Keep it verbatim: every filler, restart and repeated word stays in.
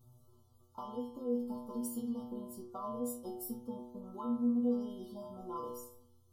Al este de estas tres islas principales existen un buen número de islas menores.